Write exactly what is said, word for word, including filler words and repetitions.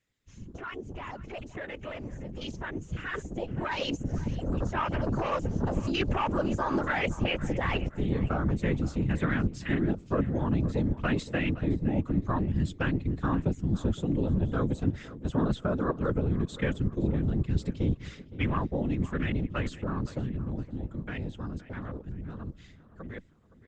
Trying to get a picture and a glimpse of these fantastic waves, which are going to cause a few problems on the roads here today. The Environment Agency has around ten flood warnings in place. They include Morecambe, Promise, Bank and Cardiff, also Sunderland and Overton, as well as further up the River Lune at Skirton Pool and Lancaster Quay. Meanwhile, warnings remain in place for Arnside and North Morecambe Bay, as well as Barrow and Pelham.